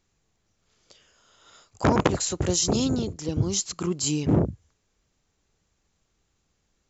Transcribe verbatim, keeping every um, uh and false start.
комплекс упражнений для мышц груди